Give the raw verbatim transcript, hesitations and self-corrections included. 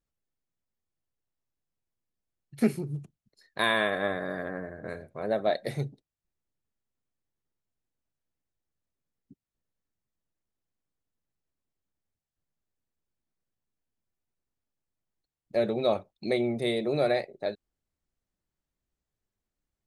À, à, à, hóa ra vậy. Ờ, đúng rồi, mình thì đúng rồi đấy.